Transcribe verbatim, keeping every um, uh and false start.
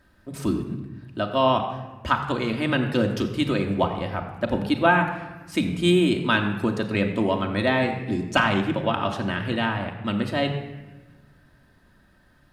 ฝืนแล้วก็ผลักตัวเองให้มันเกินจุดที่ตัวเองไหวครับแต่ผมคิดว่าสิ่งที่มันควรจะเตรียมตัวมันไม่ได้หรือใจที่บอกว่าเอาชนะให้ได้มันไม่ใช่